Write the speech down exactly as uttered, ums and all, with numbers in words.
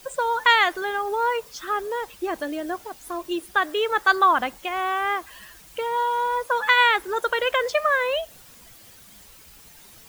โซแอดเลยนะเว้ยฉันน่ะอยากจะเรียนเรื่องแบบ South East Study มาตลอดอะแกแกโซแอดเราจะไปด้วยกันใช่ไหม